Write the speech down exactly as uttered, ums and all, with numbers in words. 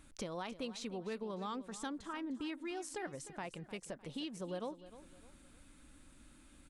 Still, I think she will wiggle along for some time and be of real service if I can fix up the heaves a little.